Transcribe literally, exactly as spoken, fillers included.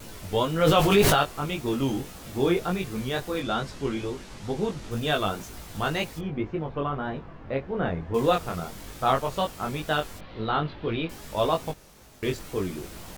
বনৰজা বুলি তাত আমি গ'লো, গৈ আমি ধুনীয়াকৈ লাঞ্চ কৰিলোঁ, বহুত ধুনীয়া লাঞ্চ, মানে কি বেছি মছলা নাই, একো নাই, ঘৰুৱা খানা। তাৰ পাছত আমি তাত লাঞ্চ কৰি অলপ ৰেষ্ট কৰিলোঁ।